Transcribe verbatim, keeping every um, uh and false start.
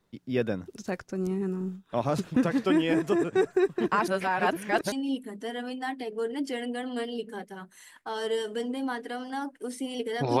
Jeden. Tak to nie, no. Aha, tak to nie. To... नहीं लिखा था रविन्द्रनाथ टैगोर ने जनगण मन लिखा था और वंदे मातरम ना उसी ने लिखा था